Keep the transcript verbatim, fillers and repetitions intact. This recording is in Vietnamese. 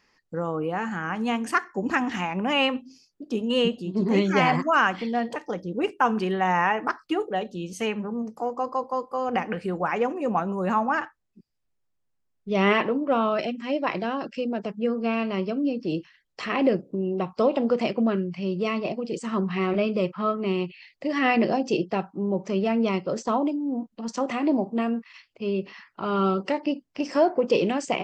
rồi á hả nhan sắc cũng thăng hạng nữa em. Chị nghe chị, chị thấy tham dạ. quá à, cho nên chắc là chị quyết tâm chị là bắt chước để chị xem có có có có có đạt được hiệu quả giống như mọi người không á. Dạ đúng rồi, em thấy vậy đó. Khi mà tập yoga là giống như chị thải được độc tố trong cơ thể của mình thì da dẻ của chị sẽ hồng hào lên, đẹp hơn nè. Thứ hai nữa, chị tập một thời gian dài cỡ sáu đến sáu tháng đến một năm thì uh, các cái cái khớp của chị nó sẽ